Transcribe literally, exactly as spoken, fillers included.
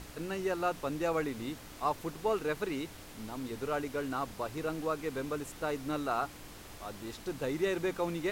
ಚೆನ್ನೈಯಲ್ಲಾದ್ ಪಂದ್ಯಾವಳಿಲಿ ಆ football referee ನಮ್ ಎದುರಾಳಿಗಳ್ನ ಬಹಿರಂಗ್ವಾಗೇ ಬೆಂಬಲಿಸ್ತಾ ಇದ್ನಲ್ಲ, ಅದೆಷ್ಟ್ ಧೈರ್ಯ ಇರ್ಬೇಕ್ ಅವ್ನಿಗೆ.